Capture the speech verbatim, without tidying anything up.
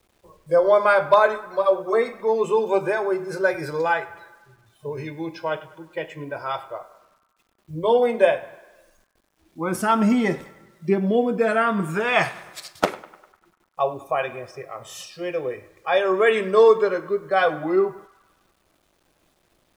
Then when my body, my weight goes over that way, this leg is light. So he will try to put, catch me in the half guard. Knowing that, once I'm here, the moment that I'm there, I will fight against the arm straight away. I already know that a good guy will